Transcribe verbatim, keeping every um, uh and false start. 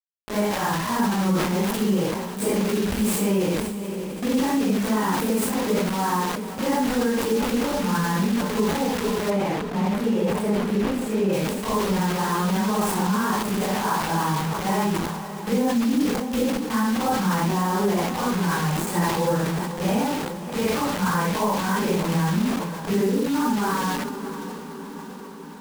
และป่าห้าโมงนาทีเศรษฐกิจพิเศษดิฉันเห็นจากเฟซบุ๊กเดือนว่าเรื่องธุรกิจที่กฎหมายถูกผู้ถูกแบบในเขตเศรษฐกิจพิเศษโอ้ยางลาวยังก็สามารถที่จะปราบปรามได้เรื่องนี้คิดทางกฎหมายลาวและกฎหมายสากลและเกี่ยวกับกฎหมายออกมาเป็นอย่างหรือมากกว่า